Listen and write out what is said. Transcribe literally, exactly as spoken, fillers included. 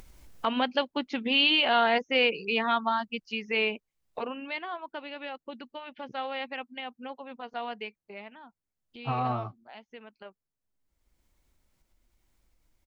अब मतलब कुछ भी अ, ऐसे यहाँ वहाँ की चीजें, और उनमें ना हम कभी कभी खुद को भी फंसा हुआ या फिर अपने अपनों को भी फंसा हुआ देखते हैं ना, कि अ, हाँ। ऐसे मतलब